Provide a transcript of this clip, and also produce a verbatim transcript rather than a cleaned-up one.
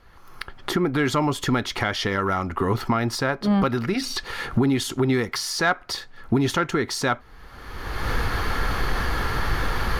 Too, there's almost too much cachet around growth mindset, mm. but at least when you when you accept when you start to accept